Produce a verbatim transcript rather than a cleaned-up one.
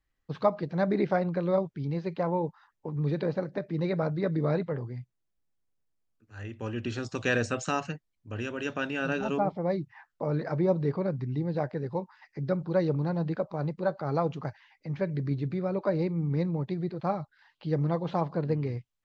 उसको आप कितना भी रिफाइन कर लो यार, वो पीने से क्या वो, वो मुझे तो ऐसा लगता है पीने के बाद भी आप बीमार ही पड़ोगे। भाई पॉलिटिशियंस तो कह रहे हैं सब साफ है, बढ़िया बढ़िया पानी आ रहा है कहाँ घरों में। साफ है भाई। और अभी आप देखो ना, दिल्ली में जाके देखो, एकदम पूरा यमुना नदी का पानी पूरा काला हो चुका है। इनफैक्ट बीजेपी वालों का यही मेन मोटिव भी तो था कि यमुना को साफ कर हम्म। देंगे।